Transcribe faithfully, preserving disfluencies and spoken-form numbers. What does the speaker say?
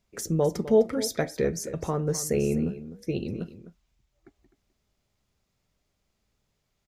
multiple perspectives upon the same theme.